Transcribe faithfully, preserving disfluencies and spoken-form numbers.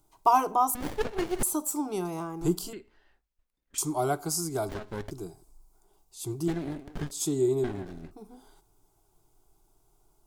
Bazı satılmıyor yani. Peki şimdi alakasız geldi belki de. Şimdi yine şey yayın evi.